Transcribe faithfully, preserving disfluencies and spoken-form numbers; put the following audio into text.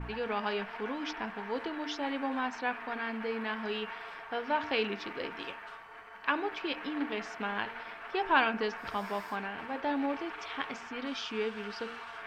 دیگه راه‌های فروش، تفاوت مشتری با مصرف کننده نهایی و خیلی چیزای دیگه. اما توی این قسمت یه پرانتز میخوام وا کنم و در مورد تأثیر شیوع ویروس